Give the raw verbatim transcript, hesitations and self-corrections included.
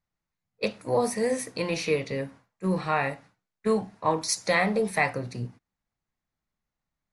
It was his initiative to hire two outstanding faculty.